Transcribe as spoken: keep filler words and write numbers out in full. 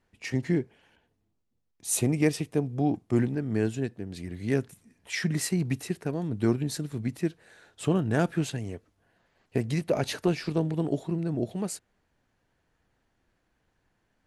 Çünkü seni gerçekten bu bölümden mezun etmemiz gerekiyor. Ya şu liseyi bitir, tamam mı? Dördüncü sınıfı bitir. Sonra ne yapıyorsan yap. Ya gidip de açıktan şuradan buradan okurum deme, okumazsın.